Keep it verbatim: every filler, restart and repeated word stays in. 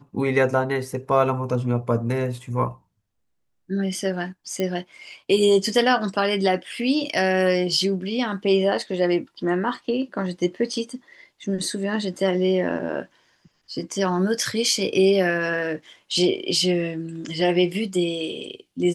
où il y a de la neige, c'est pas l'avantage où il n'y a pas de neige, tu vois. Oui, c'est vrai, c'est vrai. Et tout à l'heure, on parlait de la pluie. Euh, j'ai oublié un paysage que j'avais, qui m'a marqué quand j'étais petite. Je me souviens, j'étais allée, euh, j'étais en Autriche et, et, euh, j'ai- je- j'avais vu des, les